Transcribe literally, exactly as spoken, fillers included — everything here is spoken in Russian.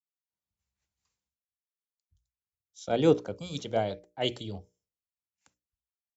салют какой у тебя ай кью